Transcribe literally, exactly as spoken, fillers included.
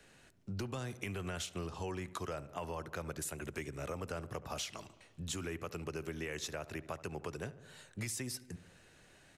Dubai international holy ഖുറാൻ award committee സംഘടിപ്പിക്കുന്ന റമദാൻ പ്രഭാഷണം July പത്തൊൻപത് വെള്ളിയാഴ്ച രാത്രി പത്ത് മുപ്പതിന് ഗിസൈസ്